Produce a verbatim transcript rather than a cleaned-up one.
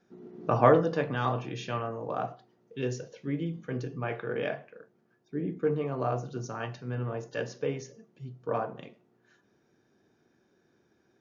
The heart of the technology is shown on the left. It is a three D printed microreactor. three D printing allows the design to minimize dead space and peak broadening.